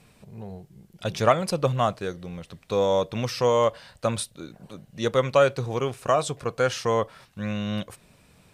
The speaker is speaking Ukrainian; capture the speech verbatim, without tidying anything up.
Ну, а чи реально це догнати, як думаєш? Тобто, тому що там, я пам'ятаю, ти говорив фразу про те, що м,